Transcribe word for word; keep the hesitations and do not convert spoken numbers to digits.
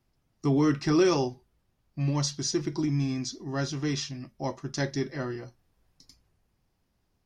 The word "Khalil" more specifically means reservation or protected area.